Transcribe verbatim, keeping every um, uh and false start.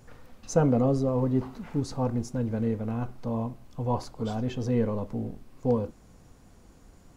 Szemben azzal, hogy itt húsz-harminc-negyven éven át a, a vaszkuláris, az ér alapú volt.